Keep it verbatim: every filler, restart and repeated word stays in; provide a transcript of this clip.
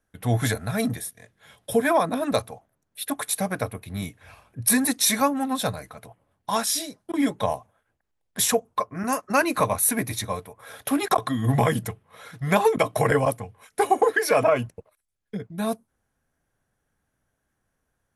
豆腐じゃないんですね。これは何だと。一口食べた時に、全然違うものじゃないかと。味というか、食感、な、何かが全て違うと。とにかくうまいと。なんだこれはと。豆腐じゃないと。な